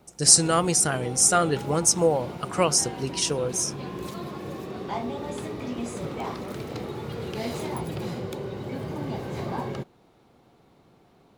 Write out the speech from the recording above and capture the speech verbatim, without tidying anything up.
The tsunami sirens sounded once more across the bleak shores.